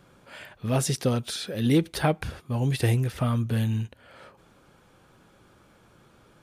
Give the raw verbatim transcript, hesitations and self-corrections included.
was ich dort erlebt habe, warum ich da hingefahren bin